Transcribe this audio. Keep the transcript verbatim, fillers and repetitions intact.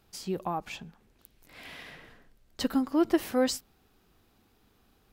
C option. To conclude the first